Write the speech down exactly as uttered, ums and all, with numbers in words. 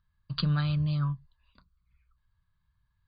kimaeneo.